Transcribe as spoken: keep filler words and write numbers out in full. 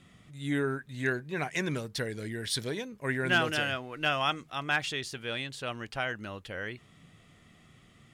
You're you're you're not in the military though. You're a civilian, or you're in no, the military? No, no, no, no. I'm I'm actually a civilian, so I'm retired military.